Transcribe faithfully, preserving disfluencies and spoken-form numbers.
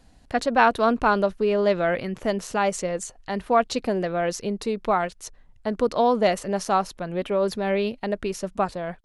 Cut about one pound of veal liver in thin slices and four chicken livers in two parts, and put all this in a saucepan with rosemary and a piece of butter.